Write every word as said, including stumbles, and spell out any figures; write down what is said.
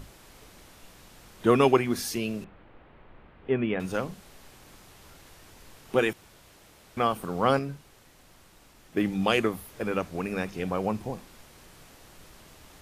Don't know what he was seeing in the end zone. But if they off and run, they might have ended up winning that game by one point.